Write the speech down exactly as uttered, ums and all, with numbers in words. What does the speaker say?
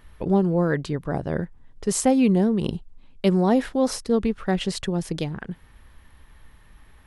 One word, dear brother, to say you know me, and life will still be precious to us again.